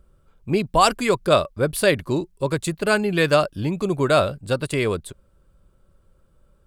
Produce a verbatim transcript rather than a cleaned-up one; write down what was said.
మీ park యొక్క వెబ్సైట్కు ఒక చిత్రాన్ని లేదా లింక్ను కూడా జతచేయవచ్చు.